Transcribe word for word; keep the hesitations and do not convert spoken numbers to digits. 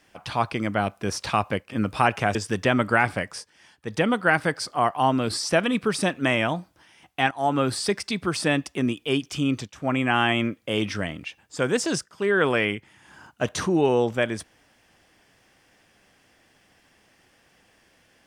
talking about this topic in the podcast is the demographics. The demographics are almost seventy percent male and almost sixty percent in the eighteen to twenty-nine age range. So this is clearly a tool that is